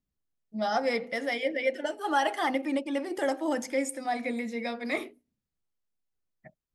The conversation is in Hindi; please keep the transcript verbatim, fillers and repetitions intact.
वाह बेटे, सही है सही है। थोड़ा हमारे खाने पीने के लिए भी थोड़ा पहुंच का इस्तेमाल कर लीजिएगा अपने।